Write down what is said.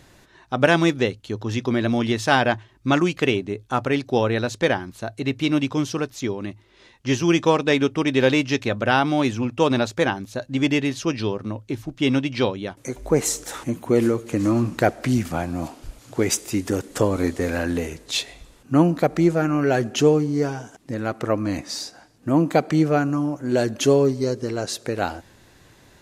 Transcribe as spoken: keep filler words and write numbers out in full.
Abramo è vecchio, così come la moglie Sara, ma lui crede, apre il cuore alla speranza ed è pieno di consolazione. Gesù ricorda ai dottori della legge che Abramo esultò nella speranza di vedere il suo giorno e fu pieno di gioia. E questo è quello che non capivano questi dottori della legge. Non capivano la gioia della promessa, non capivano la gioia della speranza.